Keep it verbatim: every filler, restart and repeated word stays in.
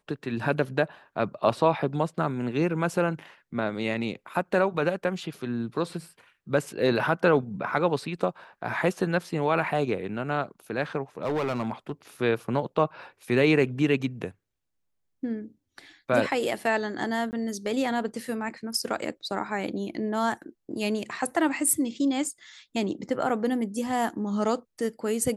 الهدف ده، ابقى صاحب مصنع من غير مثلا ما يعني، حتى لو بدأت امشي في البروسيس، بس حتى لو حاجة بسيطة، احس ان نفسي ولا حاجة، ان انا في الاخر وفي الاول انا محطوط في في نقطة، في دايرة كبيرة جدا. مم. ف دي حقيقة فعلا. أنا بالنسبة لي أنا بتفق معاك في نفس رأيك بصراحة، يعني إنه يعني حتى أنا بحس إن في ناس يعني بتبقى ربنا مديها مهارات كويسة